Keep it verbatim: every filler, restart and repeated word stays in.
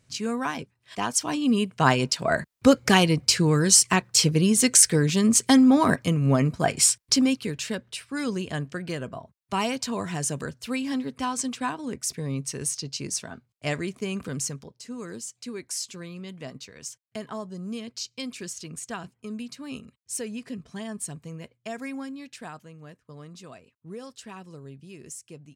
to arrive. That's why you need Viator. Book guided tours, activities, excursions, and more in one place to make your trip truly unforgettable. Viator has over three hundred thousand travel experiences to choose from. Everything from simple tours to extreme adventures and all the niche, interesting stuff in between. So you can plan something that everyone you're traveling with will enjoy. Real traveler reviews give the